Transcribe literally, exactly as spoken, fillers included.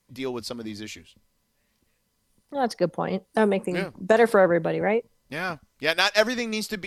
deal with some of these issues. Well, that's a good point. That would make things yeah. better for everybody, right? Yeah. Yeah. Not everything needs to be